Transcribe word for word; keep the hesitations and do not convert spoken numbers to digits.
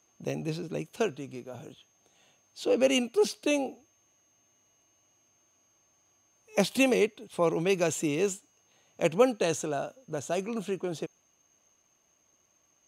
then this is like thirty gigahertz. So, a very interesting estimate for omega c is at one Tesla the cyclone frequency